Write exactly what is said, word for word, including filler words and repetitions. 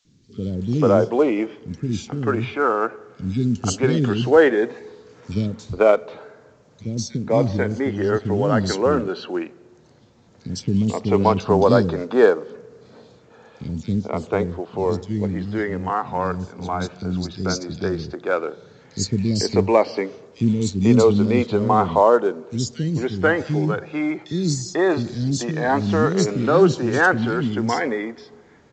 But I believe, but I believe I'm, pretty sure, I'm pretty sure I'm getting persuaded, I'm getting persuaded that, that God sent, God me, sent me here for what I can learn this week, not so much, not so much for what I can give. I'm thankful, I'm thankful for what He's doing in my heart and life as we spend these days together. It's a blessing. It's a blessing. He knows the needs, he knows the needs in my heart, and we're just thankful, just thankful that He is, is the answer, the answer and knows the answers to my needs